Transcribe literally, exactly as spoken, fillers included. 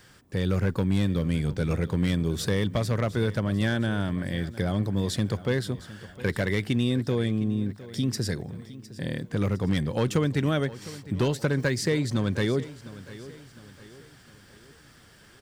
Te lo recomiendo, amigo, te lo recomiendo. Usé el paso rápido esta mañana, eh, quedaban como doscientos pesos, recargué quinientos en quince segundos. Eh, te lo recomiendo. ocho dos nueve, dos tres seis, nueve ocho